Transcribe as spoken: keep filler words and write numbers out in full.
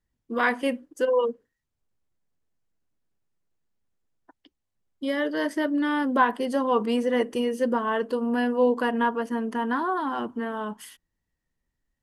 बाकी तो यार, तो ऐसे अपना बाकी जो हॉबीज रहती है, जैसे बाहर तुम्हें वो करना पसंद था ना, अपना